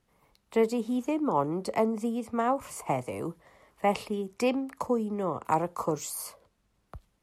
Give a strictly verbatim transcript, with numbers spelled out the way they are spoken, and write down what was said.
Dydy hi ddim ond yn ddydd Mawrth heddiw, felly dim cwyno ar y cwrs.